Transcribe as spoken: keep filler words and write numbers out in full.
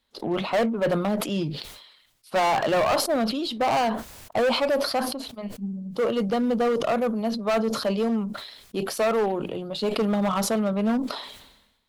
والحياة بيبقى دمها تقيل. فلو اصلا مفيش بقى اي حاجة تخفف من تقل الدم ده وتقرب الناس ببعض وتخليهم يكسروا المشاكل مهما حصل ما بينهم،